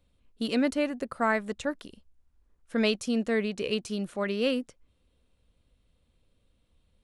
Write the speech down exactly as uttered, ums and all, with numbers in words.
He imitated the cry of the turkey. From eighteen thirty to eighteen forty-eight,